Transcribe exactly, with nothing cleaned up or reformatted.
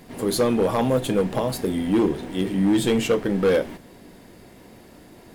For example, how much you know pasta you use. If you're using shopping bag,